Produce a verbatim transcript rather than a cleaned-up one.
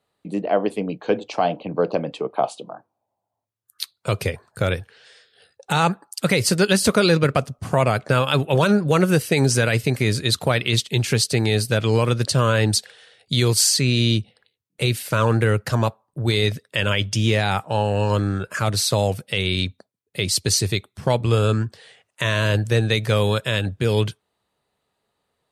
we did everything we could to try and convert them into a customer. Okay, got it. Um, okay, so th- let's talk a little bit about the product. Now, I, one one of the things that I think is is quite is- interesting is that a lot of the times you'll see a founder come up with an idea on how to solve a a specific problem, and then they go and build